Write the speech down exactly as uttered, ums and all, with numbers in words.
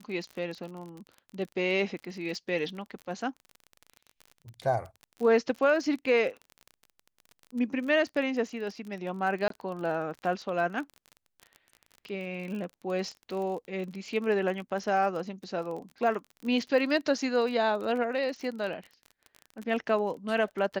y esperes, o en un D P F, que si yo esperes, ¿no? ¿Qué pasa? Claro. Pues te puedo decir que mi primera experiencia ha sido así medio amarga con la tal Solana, que le he puesto en diciembre del año pasado, así empezado. Claro, mi experimento ha sido ya, agarraré cien dólares. Al fin y al cabo, no era plata